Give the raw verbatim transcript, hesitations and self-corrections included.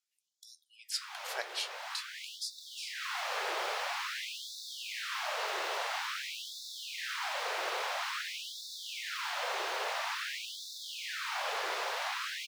It's perfection to it.